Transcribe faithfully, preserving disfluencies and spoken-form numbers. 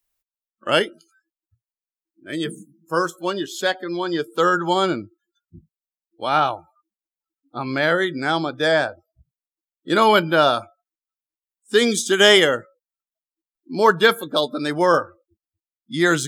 Right? Then your first one, your second one, your third one, and wow, I'm married, now I'm a dad. You know, and uh, things today are more difficult than they were years